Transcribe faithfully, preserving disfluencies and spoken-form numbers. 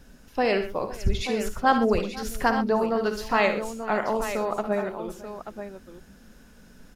Firefox, which uses ClamWin to scan downloaded files, are also available.